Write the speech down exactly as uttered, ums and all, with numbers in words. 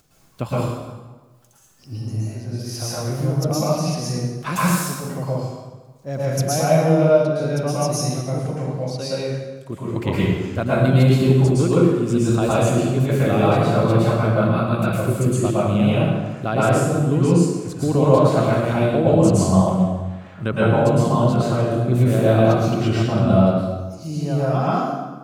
Doch. Doch. Nee, das habe ich fünfundzwanzig gesehen. Was? Fotokoch. Äh, für zweihundertzwanzig Fotokoch. Safe. Gut, okay. okay. Dann, dann nehme ich den Punkt zurück. Diese Preise sind ungefähr gleich, aber ich habe halt beim anderen fünfzig Watt mehr Leistung. Plus, das Godox hat halt keinen Bowens-Mount. Und der Bowens-Mount ist halt ungefähr ein typischer Standard. Ja.